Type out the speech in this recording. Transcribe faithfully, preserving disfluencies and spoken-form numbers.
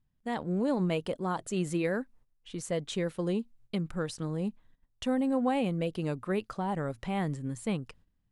"That will make it lots easier," she said cheerfully, impersonally, turning away and making a great clatter of pans in the sink.